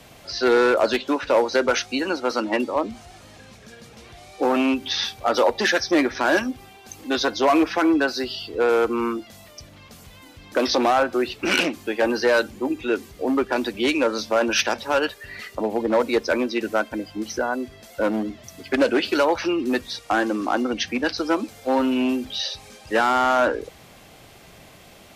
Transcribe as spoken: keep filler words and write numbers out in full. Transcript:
Das, äh, also ich durfte auch selber spielen, das war so ein Hand-on. Und also optisch hat es mir gefallen. Das hat so angefangen, dass ich ähm, ganz normal durch, durch eine sehr dunkle, unbekannte Gegend, also es war eine Stadt halt, aber wo genau die jetzt angesiedelt war, kann ich nicht sagen. Ähm, ich bin da durchgelaufen mit einem anderen Spieler zusammen und ja,